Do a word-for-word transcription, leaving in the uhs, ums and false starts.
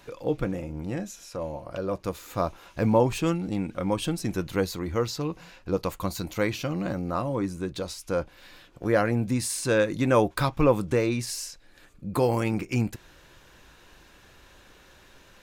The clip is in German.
opening, yes. So a lot of uh, emotion in emotions in the dress rehearsal, a lot of concentration, and now is the just uh, we are in this uh, you know couple of days going into